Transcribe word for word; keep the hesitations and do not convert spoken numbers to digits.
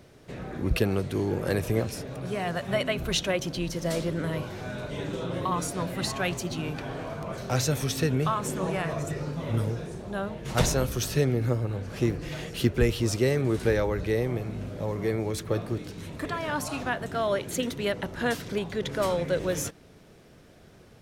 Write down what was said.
We cannot do anything else. Yeah, they, they frustrated you today, didn't they? Arsenal frustrated you. Arsenal frustrated me? Arsenal, yes. No. No? Arsenal frustrated me, no, no. He, he played his game, we play our game, and our game was quite good. Could I ask you about the goal? It seemed to be a, a perfectly good goal that was